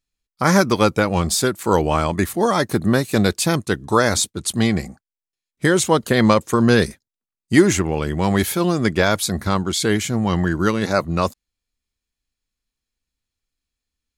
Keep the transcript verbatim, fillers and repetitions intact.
I had to let that one sit for a while before I could make an attempt to grasp its meaning. Here's what came up for me. Usually, when we fill in the gaps in conversation when we really have nothing